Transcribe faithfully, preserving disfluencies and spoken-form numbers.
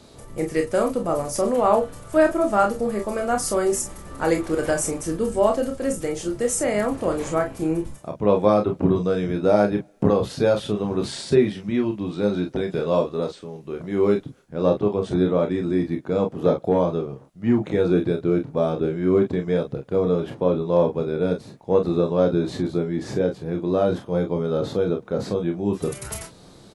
Entretanto, o balanço anual foi aprovado com recomendações. A leitura da síntese do voto é do presidente do T C E, Antônio Joaquim. Aprovado por unanimidade, processo número seis mil duzentos e trinta e nove, traço um, dois mil e oito, relator conselheiro Ari Leite Campos, acorda mil quinhentos e oitenta e oito barra dois mil e oito, emenda Câmara Municipal de Nova Bandeirantes, contas anuais do exercício dois mil e sete regulares com recomendações de aplicação de multa